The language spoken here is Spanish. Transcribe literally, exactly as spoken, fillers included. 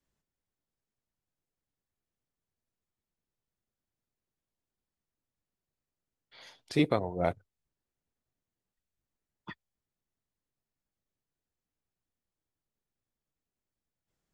Sí, para jugar.